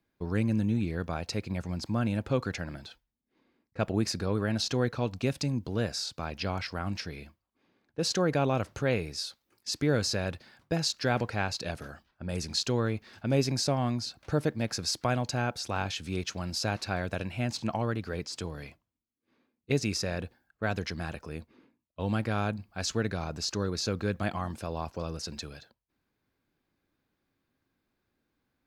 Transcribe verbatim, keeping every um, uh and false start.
ring in the new year by taking everyone's money in a poker tournament. A couple weeks ago, we ran a story called Gifting Bliss by Josh Rowntree. This story got a lot of praise. Spiro said, best Drabblecast ever. Amazing story, amazing songs, perfect mix of Spinal Tap slash V H one satire that enhanced an already great story. Izzy said, rather dramatically, oh my God, I swear to God, the story was so good my arm fell off while I listened to it.